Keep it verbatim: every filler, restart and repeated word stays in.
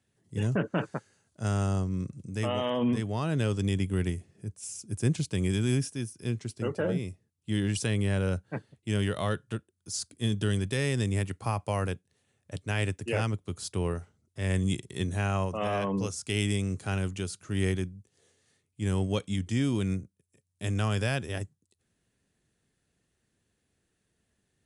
You know, um, they um, they want to know the nitty gritty. It's it's interesting. At least it's interesting okay. to me. You're saying you had a, you know, your art during the day, and then you had your pop art at, at night at the yeah. comic book store, and and how that um, plus skating kind of just created, you know, what you do, and and not only that, I.